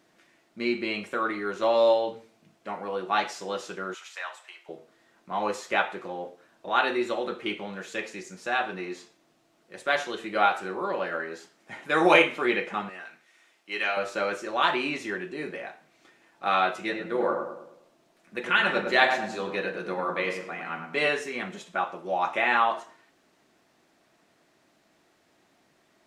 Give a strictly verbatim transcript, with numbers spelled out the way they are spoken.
Me being thirty years old, don't really like solicitors or salespeople. I'm always skeptical. A lot of these older people in their sixties and seventies, especially if you go out to the rural areas, they're waiting for you to come in. You know, so it's a lot easier to do that, uh, to get in the door. The kind of objections you'll get at the door are basically, I'm busy, I'm just about to walk out.